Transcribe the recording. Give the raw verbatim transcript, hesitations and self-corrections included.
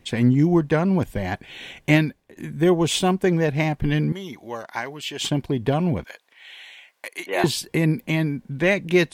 and you were done with that. And there was something that happened in me where I was just simply done with it. Yeah. Is, and, and that gets